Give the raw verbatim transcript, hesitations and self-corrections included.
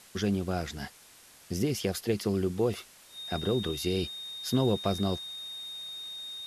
уже не важно. Здесь я встретил любовь, обрел друзей, снова познал